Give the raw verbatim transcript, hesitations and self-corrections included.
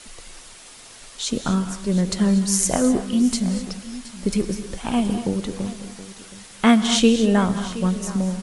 she asked in a tone so intimate that it was barely audible, and she laughed once more.